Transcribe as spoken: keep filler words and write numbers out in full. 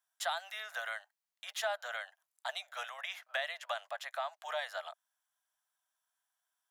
चांदील धरण, इचा धरण आनी गलुडीह बॅरेज बांदपाचें काम पुराय जालां.